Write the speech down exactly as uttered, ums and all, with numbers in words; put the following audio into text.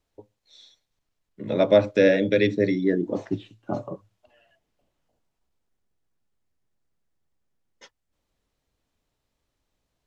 nella parte in periferia di qualche città.